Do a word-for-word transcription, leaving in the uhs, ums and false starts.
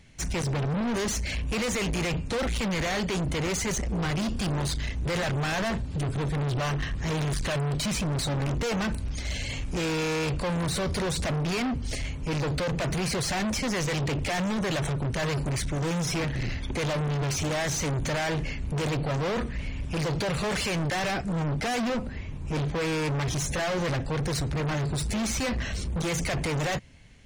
Bermúdez, él es el director general de intereses marítimos de la Armada. Yo creo que nos va a ilustrar muchísimo sobre el tema. Eh, con nosotros también el doctor Patricio Sánchez, es el decano de la Facultad de Jurisprudencia de la Universidad Central del Ecuador. El doctor Jorge Endara Moncayo, él fue magistrado de la Corte Suprema de Justicia y es catedrático